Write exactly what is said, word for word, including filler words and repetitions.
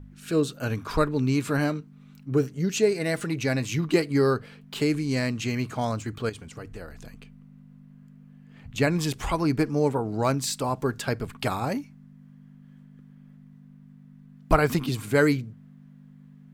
feels an incredible need for him. With Uche and Anthony Jennings, you get your K V N, Jamie Collins replacements right there, I think. Jennings is probably a bit more of a run-stopper type of guy. But I think he's very